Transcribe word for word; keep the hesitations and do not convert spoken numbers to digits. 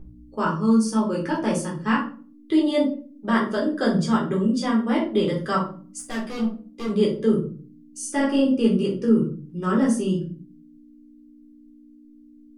quả hơn so với các tài sản khác. Tuy nhiên, bạn vẫn cần chọn đúng trang web để đặt cọc. Staking tiền điện tử. Staking tiền điện tử, nó là gì?